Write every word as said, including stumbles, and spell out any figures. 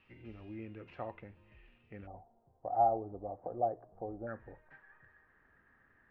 you know, we end up talking, you know, for hours about, for like, for example,